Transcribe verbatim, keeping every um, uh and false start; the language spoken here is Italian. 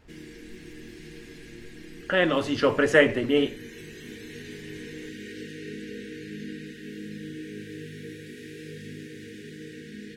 Eh no, sì, c'ho presente i miei...